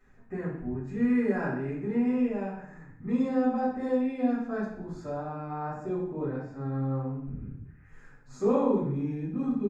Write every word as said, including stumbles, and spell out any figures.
Tempo de alegria, minha bateria faz pulsar seu coração. Sou unido do